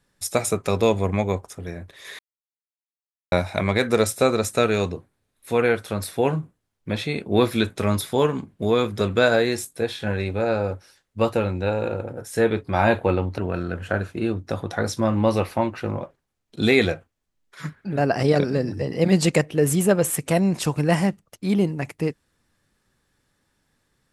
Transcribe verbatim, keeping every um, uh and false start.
مستحسن تاخدوها برمجة أكتر يعني. أما جيت درستها درستها رياضة. فورير ترانسفورم، ماشي، ويفلت ترانسفورم، ويفضل بقى ايه ستيشنري بقى، باترن ده ثابت معاك ولا متر ولا مش عارف ايه، وتاخد حاجة اسمها المذر فانكشن. ليلة. لا لا، هي الايمج كانت لذيذة، بس كان شغلها تقيل انك ت...